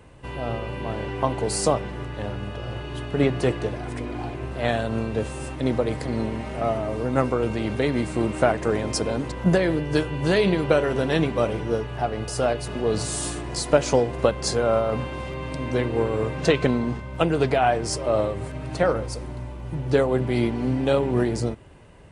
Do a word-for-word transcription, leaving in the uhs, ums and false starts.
uh, my uncle's son, and uh, was pretty addicted after that. And if anybody can uh, remember the baby food factory incident, they, they knew better than anybody that having sex was special, but uh, they were taken under the guise of terrorism. There would be no reason